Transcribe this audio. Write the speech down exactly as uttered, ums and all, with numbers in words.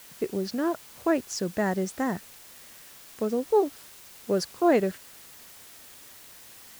it was not quite so bad as that, for the wolf was quite a